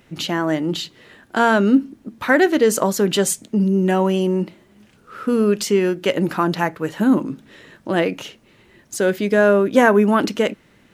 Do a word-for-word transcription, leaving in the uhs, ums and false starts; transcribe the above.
challenge. Um, part of it is also just knowing who to get in contact with whom. Like, so if you go, yeah, we want to get